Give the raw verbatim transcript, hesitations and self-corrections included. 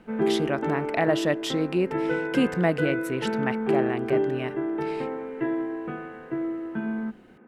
Síratnánk elesettségét, két megjegyzést meg kell engednie.